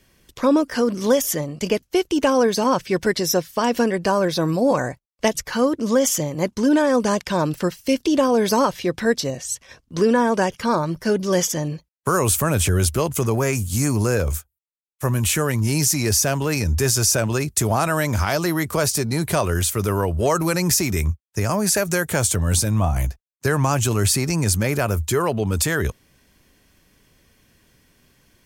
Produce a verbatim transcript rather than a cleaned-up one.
Promo code LISTEN to get fifty dollars off your purchase of five hundred dollars or more. That's code LISTEN at Blue Nile dot com for fifty dollars off your purchase. Blue Nile dot com, code LISTEN. Burrow's furniture is built for the way you live. From ensuring easy assembly and disassembly to honoring highly requested new colors for their award-winning seating, they always have their customers in mind. Their modular seating is made out of durable material.